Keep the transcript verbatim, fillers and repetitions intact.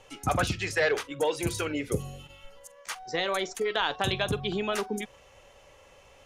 Abaixo de zero, igualzinho o seu nível. Zero à esquerda, tá ligado que rimando comigo?